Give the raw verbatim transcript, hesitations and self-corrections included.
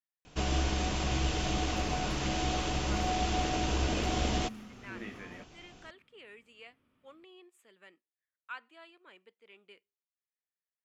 திரு கல்கி எழுதிய பொன்னியின் செல்வன் அத்தியாயம் ஐம்பத்தி இரண்டு.